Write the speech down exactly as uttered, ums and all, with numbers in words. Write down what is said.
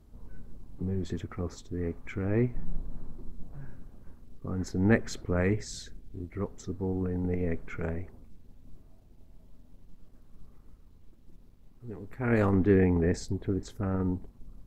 moves it across to the egg tray, finds the next place and drops the ball in the egg tray. And it will carry on doing this until it's found